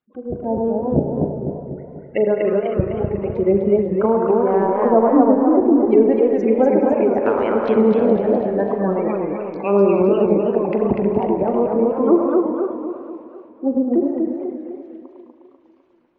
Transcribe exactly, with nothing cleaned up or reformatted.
Pero, pero, que te quieren decir como que ya, o sea, bueno, yo sé que sí, para que se piensa, no, ya no quieren decir, la como de, como de, como que me encantaría, no, no, no, no, no, no,